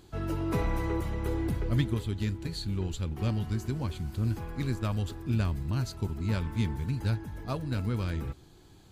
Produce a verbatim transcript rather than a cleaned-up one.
Amigos oyentes, los saludamos desde Washington y les damos la más cordial bienvenida a una nueva emisión.